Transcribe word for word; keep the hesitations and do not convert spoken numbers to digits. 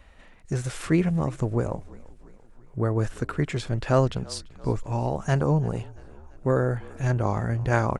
is the freedom of the will, wherewith the creatures of intelligence, both all and only, were and are endowed.